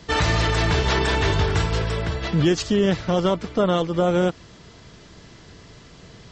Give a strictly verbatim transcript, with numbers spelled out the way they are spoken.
Кечки азаттыктан алдыдагы